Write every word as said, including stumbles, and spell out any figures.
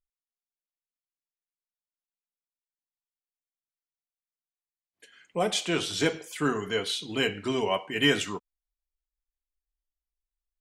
Let's just zip through this lid glue up. It is